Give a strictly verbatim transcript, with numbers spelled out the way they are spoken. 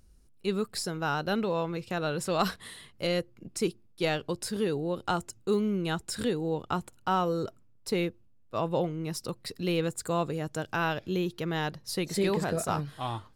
i vuxenvärlden då, om vi kallar det så, eh, tycker och tror att unga tror att all typ av ångest och livets skavigheter är lika med psykisk, psykisk ohälsa. Ja.